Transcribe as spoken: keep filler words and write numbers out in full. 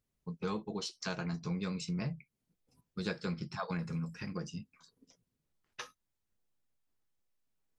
뭐 배워보고 싶다라는 동경심에 무작정 기타 학원에 등록한 거지.